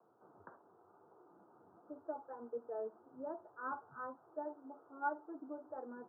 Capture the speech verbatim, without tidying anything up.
six of pentacles, yes आप आज तक बहुत कुछ गुड कर्मा